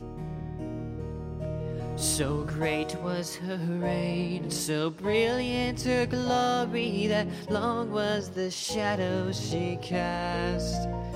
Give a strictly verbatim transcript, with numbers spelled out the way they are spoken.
So great was her reign, so brilliant her glory, that long was the shadow she cast.